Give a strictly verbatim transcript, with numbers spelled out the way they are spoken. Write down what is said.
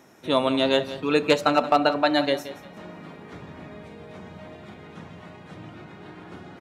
Si momennya guys, sulit guys tangkapan tangkapannya guys.